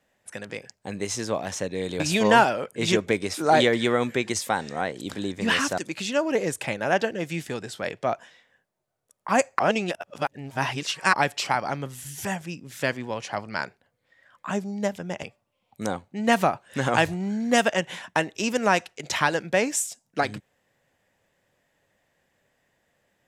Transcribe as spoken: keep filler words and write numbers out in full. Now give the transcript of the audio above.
it's going to be. And this is what I said earlier. You know, is you, your biggest, like, you're your own biggest fan, right? You believe in you yourself. You have to, because you know what it is, Kane, and I don't know if you feel this way, but I only I've traveled. I'm a very, very well traveled man. I've never met him. No, never. No, I've never, and and even like talent based, like. Mm.